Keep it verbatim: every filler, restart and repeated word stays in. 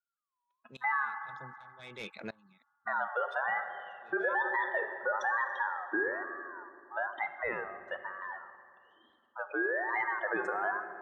มีความทรงจำวัยเด็กอะไรอย่างเงี้ยหรือว่า